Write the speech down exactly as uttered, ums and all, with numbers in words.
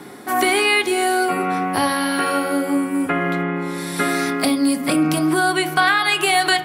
figured you out, and you're thinking we'll be fine again, but